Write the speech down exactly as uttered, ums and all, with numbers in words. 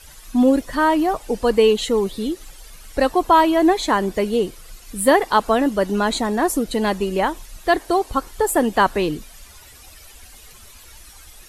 मूर्खाय उपदेशो हि प्रकोपाय न शांतये. जर आपण बदमाशांना सूचना दिल्या तर तो फक्त संतापेल.